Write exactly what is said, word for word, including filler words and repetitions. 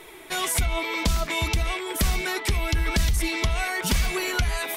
Some bubble gum from the corner, Maxi Mart. Yeah, we laugh